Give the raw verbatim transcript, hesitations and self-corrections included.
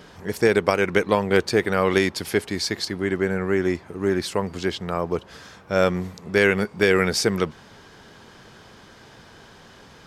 If they'd have batted a bit longer, taken our lead to fifty, sixty, we'd have been in a really, really strong position now. But um, they're in a, they're in a similar